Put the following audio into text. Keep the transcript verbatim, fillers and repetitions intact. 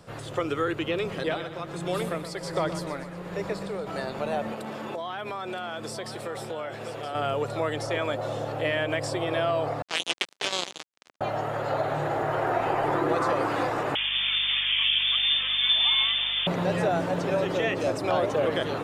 From the very beginning, at yep. nine o'clock this morning? From six o'clock this morning. Take us through it, man. What happened? Well, I'm on uh, the sixty-first floor uh, with Morgan Stanley, and next thing you know... What's up? That's, uh, that's military. That's military. Okay.